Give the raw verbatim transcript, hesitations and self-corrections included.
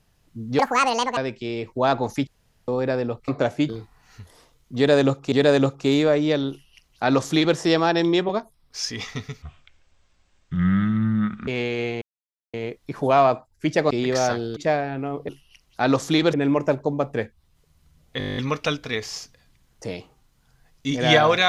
Yo jugaba en la época de que jugaba con fichas, yo era de los que contra fichas. Yo era de los que yo era de los que iba ahí al, a los flippers se llamaban en mi época. Sí. Eh, eh, y jugaba ficha con iba al, ficha, no, a los flippers en el Mortal Kombat tres. En el Mortal tres. Sí. Y, era... y ahora